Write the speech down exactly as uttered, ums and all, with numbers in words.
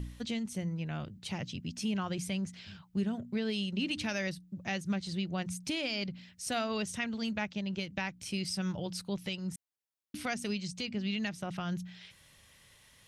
intelligence and, you know, Chat G P T and all these things, we don't really need each other as, as much as we once did. So it's time to lean back in and get back to some old school things for us that we just did because we didn't have cell phones.